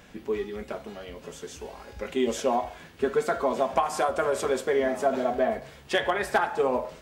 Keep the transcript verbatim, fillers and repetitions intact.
e poi è diventato un maniaco sessuale, perché io so che questa cosa passa attraverso l'esperienza della band. Cioè, qual è stato